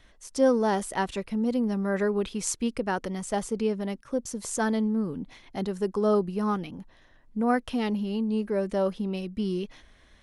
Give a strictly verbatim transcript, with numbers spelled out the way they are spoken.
Still less after committing the murder would he speak about the necessity of an eclipse of sun and moon, and of the globe yawning. Nor can he, Negro though he may be,